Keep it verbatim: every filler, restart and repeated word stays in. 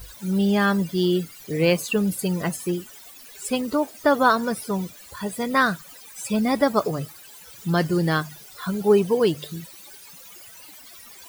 ꯃꯤꯌꯥꯝꯒꯤ ꯔꯦꯁꯠꯔꯨꯝꯁꯤꯡ ꯑꯁꯤ ꯁꯦꯡꯗꯣꯛꯇꯕ ꯑꯃꯁꯨꯡ ꯐꯖꯅ ꯁꯦꯟꯅꯗꯕ ꯑꯣꯏ, ꯃꯗꯨꯅ ꯍꯪꯒꯣꯏꯕ ꯑꯣꯏꯈꯤ꯫